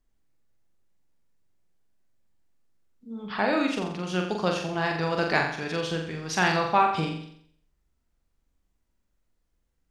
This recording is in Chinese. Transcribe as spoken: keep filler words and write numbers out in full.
嗯，还有一种就是不可重来给我的感觉，就是比如像一个花瓶。